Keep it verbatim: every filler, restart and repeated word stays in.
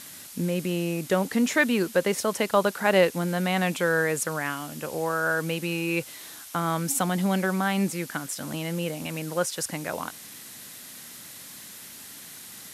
maybe don't contribute, but they still take all the credit when the manager is around, or maybe um, someone who undermines you constantly in a meeting. I mean, the list just can go on.